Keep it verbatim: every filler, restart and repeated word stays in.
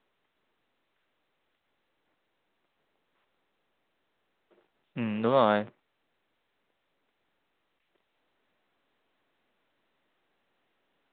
Ừm, đúng rồi.